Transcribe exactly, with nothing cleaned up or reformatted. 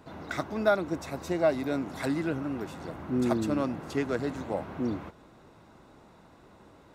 가꾼다는 그 자체가 이런 관리를 하는 것이죠. 음. 잡초는 제거해주고. 음.